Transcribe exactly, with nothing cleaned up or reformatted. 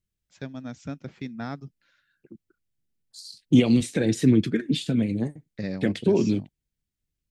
Semana Santa, finado, E é um estresse muito grande também, né? é O uma tempo todo. pressão.